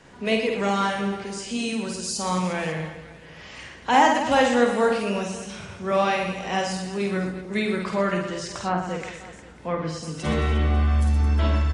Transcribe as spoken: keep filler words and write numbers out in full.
Make it rhyme, because he was a songwriter. I had the pleasure of working with Roy as we re- re-recorded this classic Orbison tape.